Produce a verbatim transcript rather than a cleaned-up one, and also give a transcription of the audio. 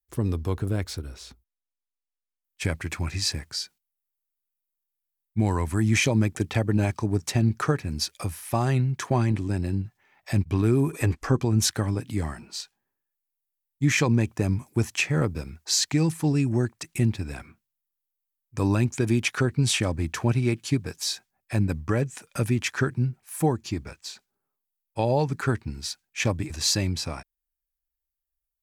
From the book of Exodus. Chapter twenty-six. Moreover, you shall make the tabernacle with ten curtains of fine twined linen and blue and purple and scarlet yarns. You shall make them with cherubim skillfully worked into them. The length of each curtain shall be twenty-eight cubits, and the breadth of each curtain four cubits. All the curtains shall be the same size.